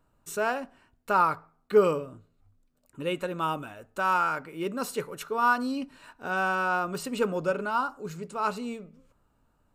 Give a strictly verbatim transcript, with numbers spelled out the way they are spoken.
se, tak kde ji tady máme? Tak jedna z těch očkování, uh, myslím, že Moderna už vytváří